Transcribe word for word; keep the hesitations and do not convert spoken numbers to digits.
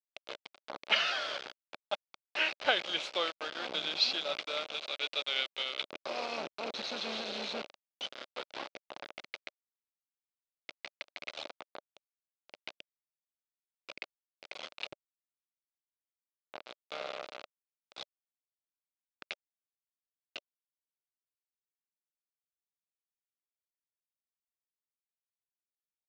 Avec les spoilers que j'ai chié là-dedans, là, ça m'étonnerait pas. Oh, oh, c'est ça, c'est ça, c'est ça.